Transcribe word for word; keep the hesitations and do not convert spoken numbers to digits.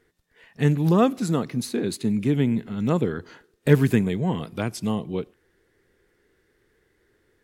And love does not consist in giving another everything they want. That's not what